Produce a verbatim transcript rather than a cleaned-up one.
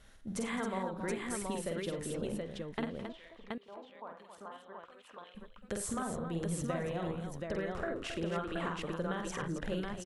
Damn, all Greeks, he said jokingly, and, and the smile being his very own, the reproach being on behalf of the master who paid